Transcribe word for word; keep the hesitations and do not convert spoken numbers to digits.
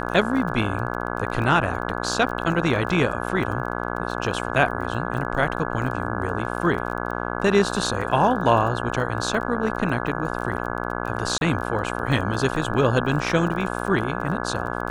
Every being that cannot act except under the idea of freedom is just for that reason, in a practical point of view, really free. That is to say, all laws which are inseparably connected with freedom have the same force for him as if his will had been shown to be free in itself